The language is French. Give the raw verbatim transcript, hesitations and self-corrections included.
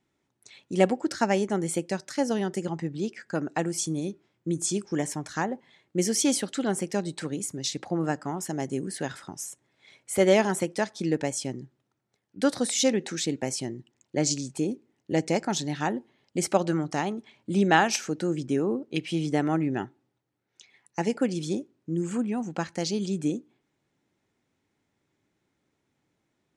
Il a beaucoup travaillé dans des secteurs très orientés grand public comme Allociné, Mythique ou La Centrale, mais aussi et surtout dans le secteur du tourisme, chez Promo Vacances, Amadeus ou Air France. C'est d'ailleurs un secteur qui le passionne. D'autres sujets le touchent et le passionnent. L'agilité, la tech en général, les sports de montagne, l'image, photo, vidéo, et puis évidemment l'humain. Avec Olivier, nous voulions vous partager l'idée